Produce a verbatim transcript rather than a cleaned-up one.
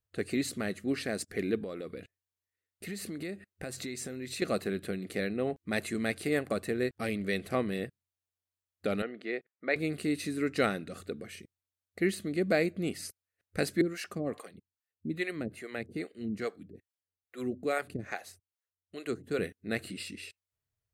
تا کریس مجبور شه از پله بالا بره. کریس میگه پس جیسون ریچی قاتل تونی کرن و متیو مکی هم قاتل آین ونتامه؟ دانا میگه مگه اینکه یه چیز رو جا انداخته باشی. کریس میگه بعید نیست. پس بیا روش کار کنیم. میدونیم متیو مکی اونجا بوده. دروغگو هم که هست. اون دکتره، نه کیشیش.